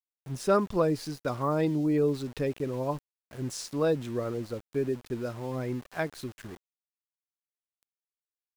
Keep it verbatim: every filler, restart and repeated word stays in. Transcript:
In some places, the hind wheels are taken off and sledge runners are fitted to the hind axle tree.